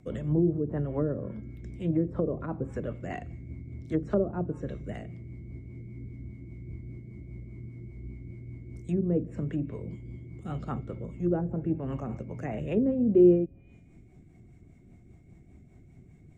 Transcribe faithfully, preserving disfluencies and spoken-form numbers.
that move within the world, and you're total opposite of that. You're total opposite of that. You make some people uncomfortable. You got some people uncomfortable, okay? Ain't that you did.